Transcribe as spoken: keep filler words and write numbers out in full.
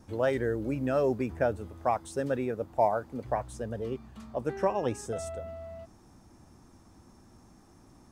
Later, we know because of the proximity of the park and the proximity of the trolley system.